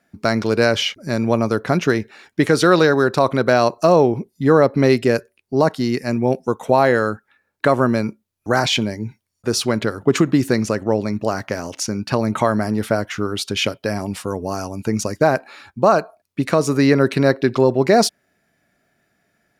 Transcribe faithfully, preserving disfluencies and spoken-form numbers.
Bangladesh, and one other country. Because earlier we were talking about, oh, Europe may get lucky and won't require government rationing this winter, which would be things like rolling blackouts and telling car manufacturers to shut down for a while and things like that. But because of the interconnected global gas,